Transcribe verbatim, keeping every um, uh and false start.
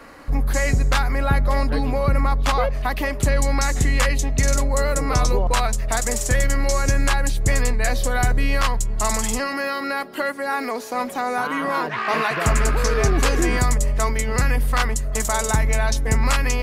I'm crazy about me like I don't do more than my part. I can't play with my creation, give the world to my little boys. I've been saving more than I've been spending, that's what I be on. I'm a human, I'm not perfect, I know sometimes I be wrong. I'm like, come and put that pussy on me, don't be running from me. If I like it, I spend money.